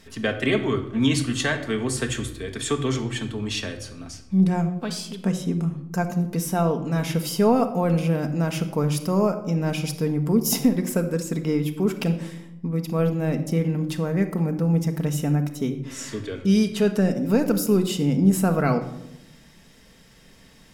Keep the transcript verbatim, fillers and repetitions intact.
тебя требуют, не исключает твоего сочувствия. Это все тоже, в общем-то, умещается у нас. Да, спасибо. Спасибо. Как написал наше все, он же наше кое-что и наше что-нибудь, Александр Сергеевич Пушкин, быть можно дельным человеком и думать о красе ногтей. Супер. И что-то в этом случае не соврал.